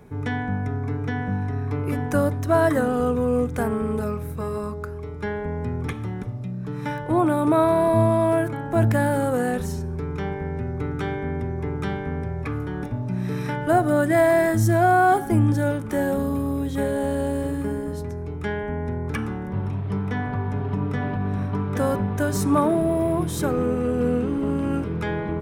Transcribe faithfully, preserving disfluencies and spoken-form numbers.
I tot balla al voltant del foc. Una mort per cada vers. La bellesa dins el teu gest. Tot es mou sol.